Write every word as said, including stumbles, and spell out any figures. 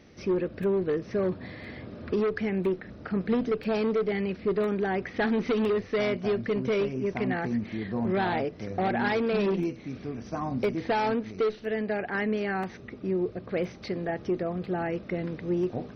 your approval. So you can be completely candid, and if you don't like something you said, Sometimes you can take, you can ask, you right, like, uh, or I may, it, it sounds, it sounds different, or I may ask you a question that you don't like, and we okay.